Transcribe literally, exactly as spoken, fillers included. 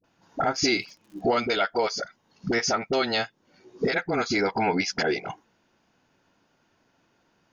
Así, Juan de la Cosa, de Santoña, era conocido como vizcaíno.